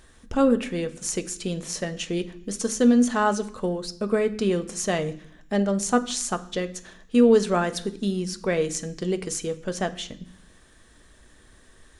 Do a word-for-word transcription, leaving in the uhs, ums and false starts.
Poetry of the sixteenth century, Mister Symonds has, of course, a great deal to say, and on such subjects he always writes with ease, grace, and delicacy of perception.